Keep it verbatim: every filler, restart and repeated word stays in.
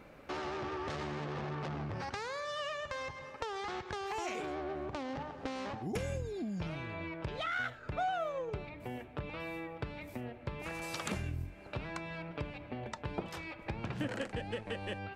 Yahoo!